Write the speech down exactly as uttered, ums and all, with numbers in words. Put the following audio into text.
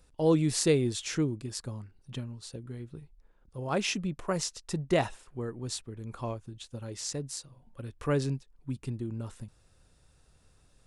All you say is true, Giscon, the general said gravely, though I should be pressed to death were it whispered in Carthage that I said so, but at present we can do nothing.